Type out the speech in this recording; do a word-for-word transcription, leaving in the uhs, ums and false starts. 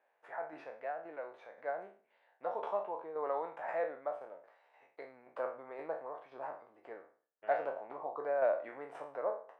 في حد يشجعني لو تشجعني ناخد خطوه كده. ولو انت حابب مثلا انت بما انك ما رحتش دهب قبل كده اخدك ونروحوا كده يومين صد رد